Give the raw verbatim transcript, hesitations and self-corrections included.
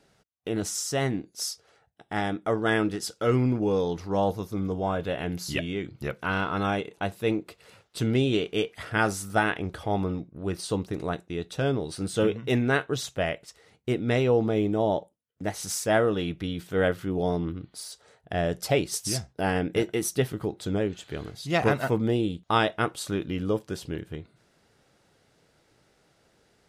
in a sense, um, around its own world rather than the wider M C U. Yep. Yep. Uh, and I, I think, to me, it, it has that in common with something like the Eternals. And so mm-hmm. in that respect, it may or may not necessarily be for everyone's uh, tastes. Yeah. Um, it, it's difficult to know, to be honest. Yeah, but and, for me, I absolutely love this movie.